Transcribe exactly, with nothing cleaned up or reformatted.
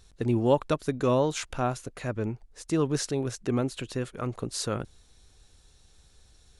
Then he walked up the gulch past the cabin, still whistling with demonstrative unconcern.